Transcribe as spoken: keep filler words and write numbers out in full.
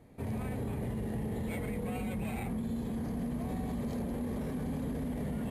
seventy-five laps.